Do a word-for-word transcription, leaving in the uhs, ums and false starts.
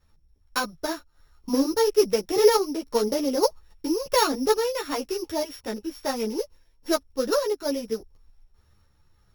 అబ్బా! ముంబైకి దగ్గరలో ఉండే కొండలలో ఇంత అందమైన హైకింగ్ ట్రైల్స్ కనిపిస్తాయని ఎప్పుడూ అనుకోలేదు.